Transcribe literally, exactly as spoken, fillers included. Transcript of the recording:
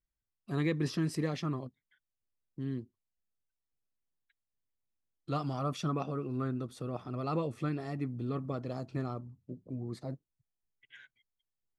انا جايب بلاي ستيشن تلاتة عشان اقعد. امم لا ما اعرفش انا بقى حوار الاونلاين ده بصراحه، انا بلعبها اوفلاين عادي بالاربع دراعات نلعب و- وساعات.